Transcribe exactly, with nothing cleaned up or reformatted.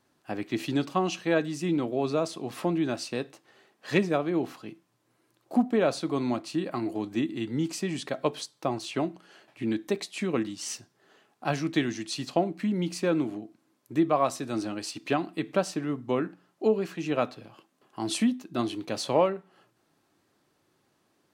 Avec les fines tranches, réalisez une rosace au fond d'une assiette, réservée au frais. Coupez la seconde moitié en gros dés et mixez jusqu'à obtention d'une texture lisse. Ajoutez le jus de citron, puis mixez à nouveau. Débarrassez dans un récipient et placez le bol au réfrigérateur. Ensuite, dans une casserole,